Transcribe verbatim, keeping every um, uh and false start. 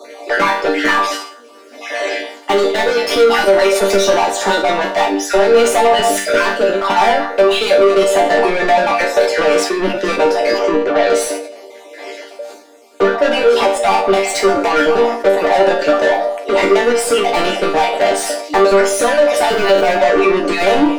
And every team has a race official that's traveling with them. So when they saw us back in the car, immediately they said that we were no longer fit to race. We wouldn't be able to complete the race. Luckily, we had stopped next to a barn with other people who had never seen anything like this. And we were so excited about what we were doing